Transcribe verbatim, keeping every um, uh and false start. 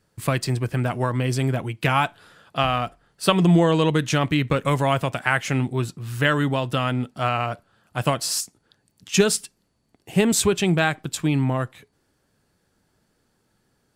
fight scenes with him that were amazing that we got. Uh, some of them were a little bit jumpy, but overall I thought the action was very well done. Uh, I thought s just him switching back between Mark